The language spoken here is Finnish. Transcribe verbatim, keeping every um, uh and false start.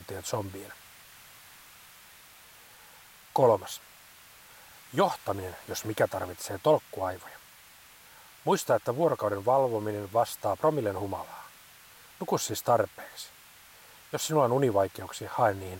zombien. Kolmas. Johtaminen, jos mikä tarvitsee tolkkuaivoja. Muista, että vuorokauden valvominen vastaa promillen humalaa. Nuku siis tarpeeksi. Jos sinulla on univaikeuksia, hae niihin